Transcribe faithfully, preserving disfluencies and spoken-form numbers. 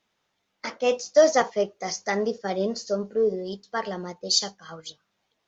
Aquests dos efectes tan diferents són produïts per la mateixa causa.